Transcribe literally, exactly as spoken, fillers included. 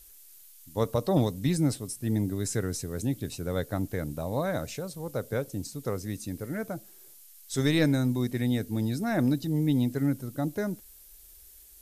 Вот потом вот бизнес, вот стриминговые сервисы возникли, все давай контент, давай, а сейчас вот опять Институт развития интернета. Суверенный он будет или нет, мы не знаем, но тем не менее интернет — это контент.